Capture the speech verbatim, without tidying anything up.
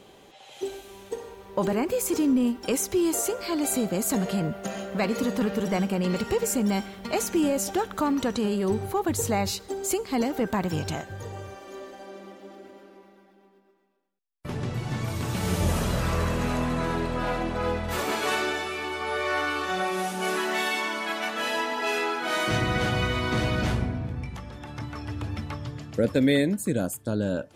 ඔබ රැඳී සිටින්නේ එස් බී එස් සිංහල සේවය සමගින්. වැඩිදුර තොරතුරු දැන ගැනීමට පිවිසන්න S B S dot කොම් dot ඒයු forward slash Sinhala web අඩවියට. ප්‍රථමයෙන් සිරස්තල